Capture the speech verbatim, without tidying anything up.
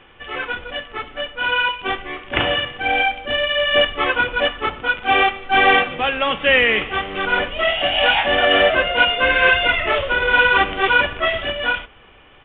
Lancer.